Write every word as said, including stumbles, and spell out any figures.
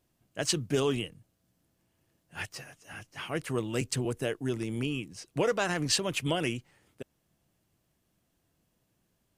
That's a billion. That's, that's hard to relate to what that really means. What about having so much money